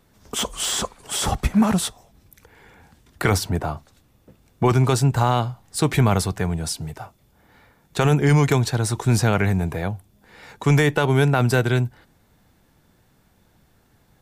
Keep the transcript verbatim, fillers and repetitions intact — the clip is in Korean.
소, 소, 소피 마르소. 그렇습니다. 모든 것은 다 소피 마르소 때문이었습니다. 저는 의무경찰에서 군생활을 했는데요. 군대에 있다 보면 남자들은